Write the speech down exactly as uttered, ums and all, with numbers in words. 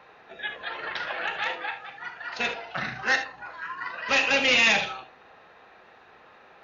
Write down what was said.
Let, let, let me ask